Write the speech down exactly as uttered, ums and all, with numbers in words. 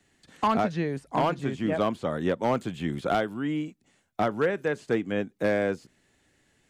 On to I, Jews. On, on to Jews. Jews yep. I'm sorry. Yep. On to Jews. I read. I read that statement as